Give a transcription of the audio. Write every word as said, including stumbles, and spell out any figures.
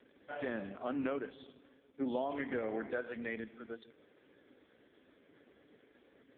in unnoticed, who long ago were designated for this